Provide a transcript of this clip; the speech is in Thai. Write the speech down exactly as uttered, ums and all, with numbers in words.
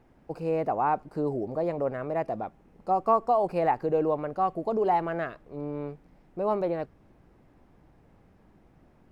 โอเคแต่ว่าคือหูมันก็ยังโดนน้ำไม่ได้แต่แบบก็ก็ก็โอเคแหละคือโดยรวมมันก็กูก็ดูแลมันอ่ะอืมไม่ว่ามันเป็นยังไง